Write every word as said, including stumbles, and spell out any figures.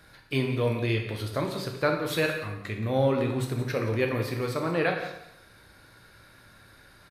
en donde pues estamos aceptando ser, aunque no le guste mucho al gobierno decirlo de esa manera,